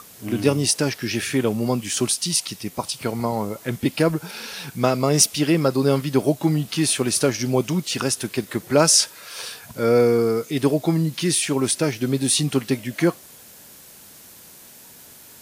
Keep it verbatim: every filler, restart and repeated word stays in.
Le mmh. dernier stage que j'ai fait là au moment du solstice, qui était particulièrement euh, impeccable, m'a, m'a inspiré, m'a donné envie de recommuniquer sur les stages du mois d'août. Il reste quelques places euh, et de recommuniquer sur le stage de médecine Toltec du cœur